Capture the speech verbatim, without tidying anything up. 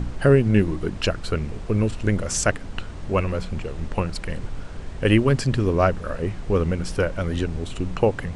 Harry knew that Jackson would not linger a second when a messenger of importance came, and he went into the library where the minister and the general stood talking.